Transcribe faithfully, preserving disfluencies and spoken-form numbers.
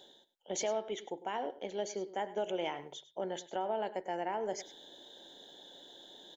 La seu episcopal és la ciutat d'Orleans, on es troba la catedral de Sant Pere.